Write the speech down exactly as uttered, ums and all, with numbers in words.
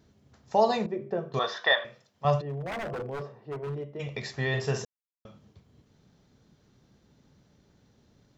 Falling victim to a scam must be one of the most humiliating experiences.